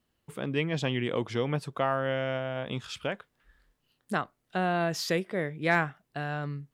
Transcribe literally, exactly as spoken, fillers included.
en dingen. Zijn jullie ook zo met elkaar uh, in gesprek? Nou, uh, zeker, ja. Um,